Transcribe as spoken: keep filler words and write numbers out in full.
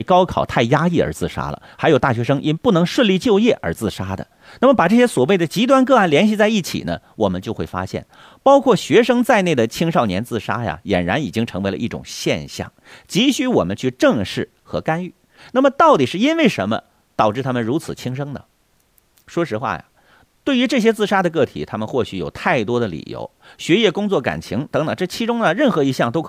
高考太压抑而自杀了，还有大学生因不能顺利就业而自杀的。那么把这些所谓的极端个案联系在一起呢，我们就会发现，包括学生在内的青少年自杀呀，俨然已经成为了一种现象，急需我们去正视和干预。那么到底是因为什么导致他们如此轻生呢？说实话呀，对于这些自杀的个体，他们或许有太多的理由，学业、工作、感情等等，这其中呢，任何一项都